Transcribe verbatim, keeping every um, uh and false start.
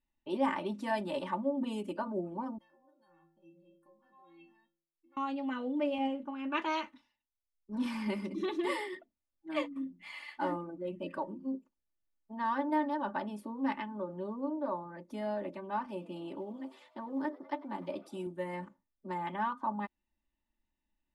Nghĩ lại đi, chơi vậy không uống bia thì có buồn quá không? thì, thì cũng hơi buồn ha. Thôi nhưng mà uống bia công an bắt á. Ừ thì, thì cũng nói nếu nếu mà phải đi xuống mà ăn đồ nướng đồ rồi chơi rồi trong đó thì thì uống nó uống ít ít mà để chiều về mà nó không